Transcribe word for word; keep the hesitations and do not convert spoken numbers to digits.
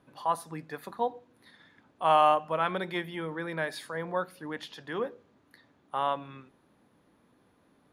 possibly difficult, uh, but I'm going to give you a really nice framework through which to do it. Um,